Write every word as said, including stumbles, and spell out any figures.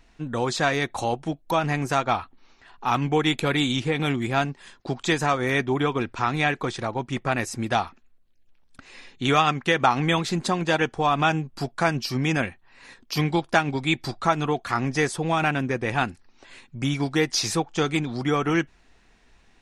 러시아의 거부권 행사가 안보리 결의 이행을 위한 국제사회의 노력을 방해할 것이라고 비판했습니다. 이와 함께 망명 신청자를 포함한 북한 주민을 중국 당국이 북한으로 강제 송환하는 데 대한 미국의 지속적인 우려를